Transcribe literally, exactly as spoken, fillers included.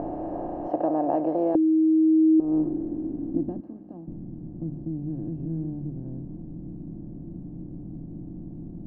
C'est quand même agréable. Euh, mais pas tout le temps aussi. Je, je...